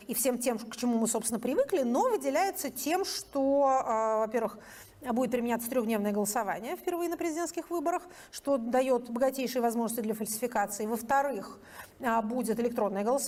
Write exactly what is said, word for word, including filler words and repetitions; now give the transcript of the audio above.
и всем тем, к чему мы, собственно, привыкли, но выделяется тем, что, во-первых, будет применяться трехдневное голосование впервые на президентских выборах, что дает богатейшие возможности для фальсификации. Во-вторых, будет электронное голосование.